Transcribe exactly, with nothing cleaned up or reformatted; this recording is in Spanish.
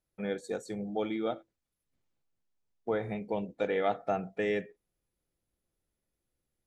Universidad Simón Bolívar, pues encontré bastante